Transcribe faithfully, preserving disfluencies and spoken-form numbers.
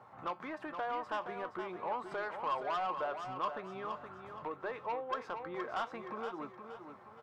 Now P S three titles have been appearing on search for a while, that's nothing new, but they always appear as included with